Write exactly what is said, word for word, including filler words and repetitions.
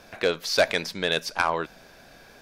of seconds, minutes, hours.